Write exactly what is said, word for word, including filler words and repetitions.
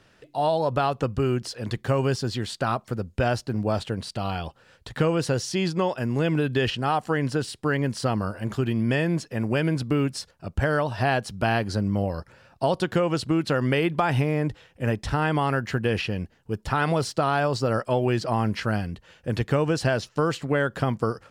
All about the boots, and Tecovas is your stop for the best in Western style. Tecovas has seasonal and limited edition offerings this spring and summer, including men's and women's boots, apparel, hats, bags, and more. All Tecovas boots are made by hand in a time-honored tradition with timeless styles that are always on trend. And Tecovas has first wear comfort